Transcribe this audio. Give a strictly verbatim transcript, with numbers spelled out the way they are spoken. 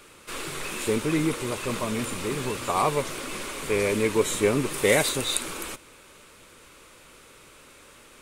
Sempre ia para os acampamentos dele, voltava, é, negociando peças.